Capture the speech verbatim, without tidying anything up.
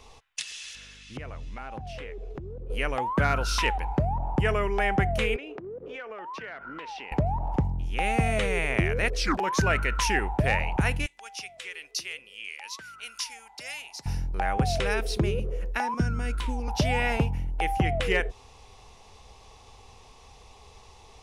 Yellow model chick, yellow bottle shipping, yellow Lamborghini, yellow top mission. Yeah, that shoe looks like a toupee. I get what you get in ten years, in two days. Lois loves me, I'm on my cool J. If you get